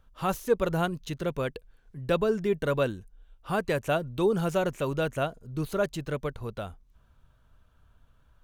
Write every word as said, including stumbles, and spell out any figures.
हास्यप्रधान चित्रपट डबल दी ट्रबल हा त्याचा दोन हजार चौदाचा दुसरा चित्रपट होता.